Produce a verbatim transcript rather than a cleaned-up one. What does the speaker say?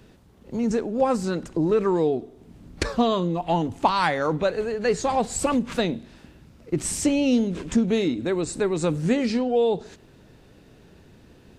It means it wasn't literal tongue on fire, but they saw something. It seemed to be. There was, there was a visual